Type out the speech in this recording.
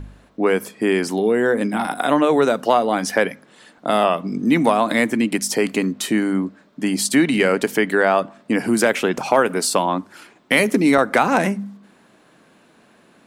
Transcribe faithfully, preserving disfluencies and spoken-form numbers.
with his lawyer, and I, I don't know where that plot line is heading. Um, meanwhile, Anthony gets taken to the studio to figure out, you know, who's actually at the heart of this song. Anthony, our guy,